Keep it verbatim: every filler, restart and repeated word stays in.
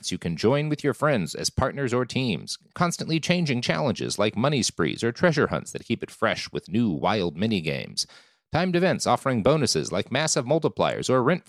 You can join with your friends as partners or teams, constantly changing challenges like money sprees or treasure hunts that keep it fresh with new wild minigames. Timed events offering bonuses like massive multipliers or rent